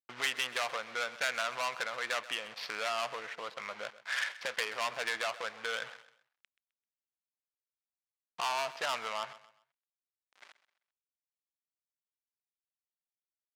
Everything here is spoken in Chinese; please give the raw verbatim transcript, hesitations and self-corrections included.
不一定叫馄饨，在南方可能会叫扁食啊，或者说什么的，在北方它就叫馄饨。哦，这样子吗？